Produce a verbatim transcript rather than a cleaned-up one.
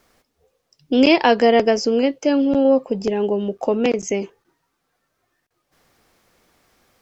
mwe agaragaza umwete nk'uwo kugira ngo mukomeze